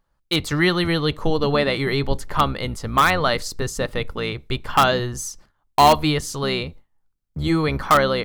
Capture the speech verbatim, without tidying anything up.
it's really, really cool the way that you're able to come into my life specifically, because obviously you and Carly